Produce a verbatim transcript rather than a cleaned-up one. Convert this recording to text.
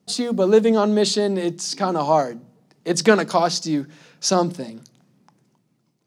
you, but living on mission, it's kind of hard. It's going to cost you something.